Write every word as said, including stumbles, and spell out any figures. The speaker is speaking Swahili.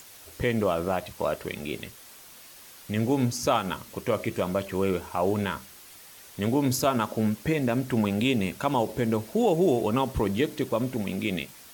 upendo wa dhati kwa watu wengine. Ni ngumu sana kutoa kitu ambacho wewe hauna. Ni ngumu sana kumpenda mtu mwingine kama upendo huo huo unao project kwa mtu mwingine